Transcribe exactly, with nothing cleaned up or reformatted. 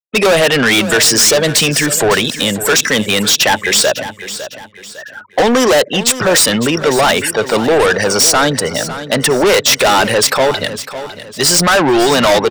Let me go ahead and read verses seventeen through forty in First Corinthians chapter seven. Only let each person lead the life that the Lord has assigned to him, and to which God has called him. This is my rule in all the